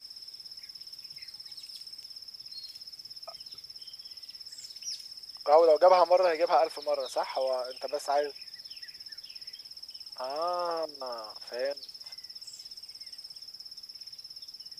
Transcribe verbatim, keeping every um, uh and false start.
او لو جابها مرة هيجيبها ألف مرة، صح؟ هو انت بس عايز اه فهمت.